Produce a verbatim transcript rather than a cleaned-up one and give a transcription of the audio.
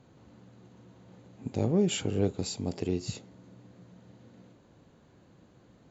давай шрека смотреть